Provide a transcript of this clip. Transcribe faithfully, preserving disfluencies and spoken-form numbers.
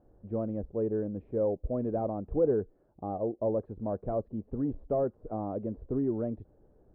joining us later in the show, pointed out on Twitter, uh, Alexis Markowski, three starts uh, against three ranked